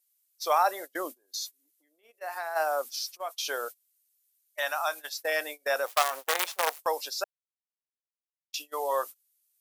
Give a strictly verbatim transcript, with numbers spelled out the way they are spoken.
So how do you do this? You need to have structure and understanding that a foundational approach is to your